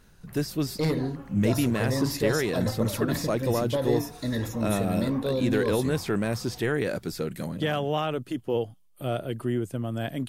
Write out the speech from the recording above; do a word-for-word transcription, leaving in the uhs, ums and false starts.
This was maybe mass hysteria and some sort of psychological uh, either illness or mass hysteria episode going on. Yeah, a lot of people uh, agree with him on that. And